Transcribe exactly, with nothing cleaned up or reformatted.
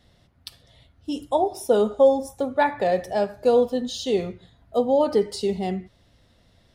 He also holds the record of Golden Shoe awarded to him.